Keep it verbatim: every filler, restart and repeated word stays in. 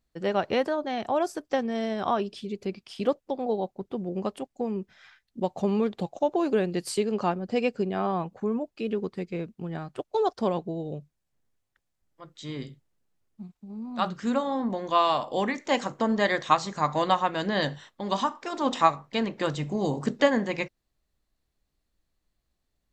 내가 예전에 어렸을 때는 아, 이 길이 되게 길었던 것 같고 또 뭔가 조금 막 건물도 더 커 보이고 그랬는데 지금 가면 되게 그냥 골목길이고 되게 뭐냐 조그맣더라고. 맞지? 음. 나도 그런 뭔가 어릴 때 갔던 데를 다시 가거나 하면은 뭔가 학교도 작게 느껴지고 그때는 되게